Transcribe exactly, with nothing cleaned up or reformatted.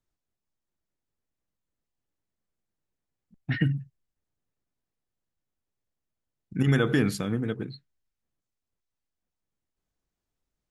Ni me lo pienso, ni me lo pienso.